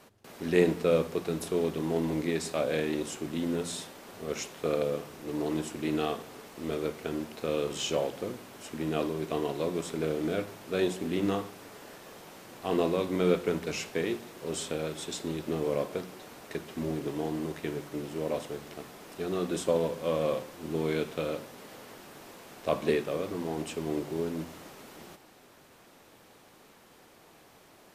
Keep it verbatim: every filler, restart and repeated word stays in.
lenta potencohet domon mungesa e insulinës, është domon insulina me veprim të zgjatër, insulina llojit analog ose levomer, dhe insulina analog me veprim të shpejt, ose si s'njit në vorapet, këtë muj domon nuk jemi përmizuar as me këta. Janë disa uh, lloje të tabletave, domon që mungojnë